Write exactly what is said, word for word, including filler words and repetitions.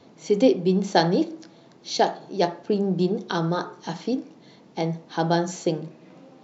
Sidek Bin Saniff Shaikh Yahya Bin Ahmed Afifi and Harbans Singh